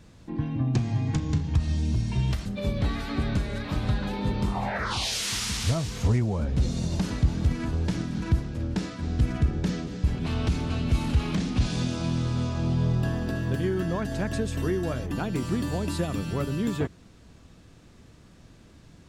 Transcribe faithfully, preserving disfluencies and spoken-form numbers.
The Freeway. The new North Texas Freeway, ninety-three point seven, where the music